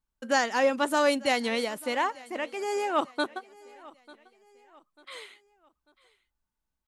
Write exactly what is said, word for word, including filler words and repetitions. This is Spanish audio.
Total, habían pasado veinte años ella. ¿Será? ¿Será que ya llegó?